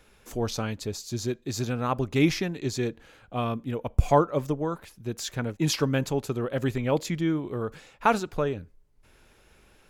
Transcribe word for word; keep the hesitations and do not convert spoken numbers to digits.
for scientists? Is it is it an obligation? Is it um, you know a part of the work that's kind of instrumental to the everything else you do, or how does it play in?